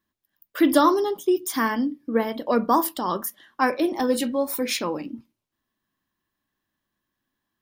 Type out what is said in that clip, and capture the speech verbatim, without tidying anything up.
Predominantly tan, red, or buff dogs are ineligible for showing.